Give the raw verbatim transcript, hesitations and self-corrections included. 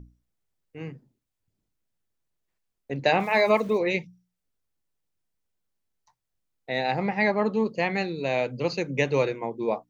مم. انت اهم حاجه برضو ايه؟ آه، اهم حاجه برضو تعمل آه، دراسه جدوى للموضوع.